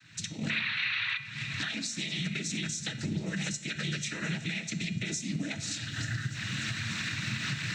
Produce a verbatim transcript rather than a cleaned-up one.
I'm stating the business that the Lord has given the children of man to be busy with.